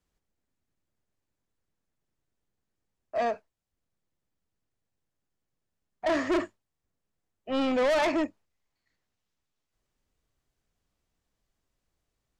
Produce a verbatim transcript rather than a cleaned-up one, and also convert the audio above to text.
Ờ. Ừm, đúng rồi.